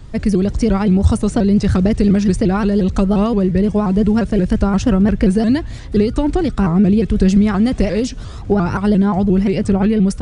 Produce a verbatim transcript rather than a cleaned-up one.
مراكز الاقتراع المخصصة لانتخابات المجلس الأعلى للقضاء والبالغ عددها ثلاثة عشر مركزا لتنطلق عملية تجميع النتائج. وأعلن عضو الهيئة العليا المستقلة